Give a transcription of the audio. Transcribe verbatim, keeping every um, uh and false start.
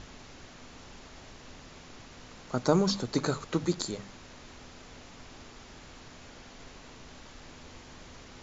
Потому что ты как в тупике.